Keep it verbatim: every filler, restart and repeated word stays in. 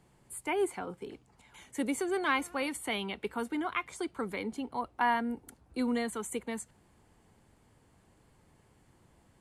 stays healthy. So this is a nice way of saying it, because we're not actually preventing um, illness or sickness.